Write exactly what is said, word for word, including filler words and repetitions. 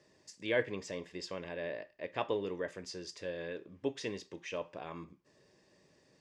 The opening scene for this one had a, a couple of little references to books in this bookshop. Um,